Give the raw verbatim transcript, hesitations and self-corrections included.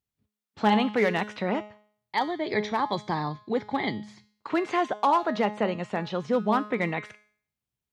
Planning for your next trip? Elevate your travel style with Quince. Quince has all the jet-setting essentials you'll want for your next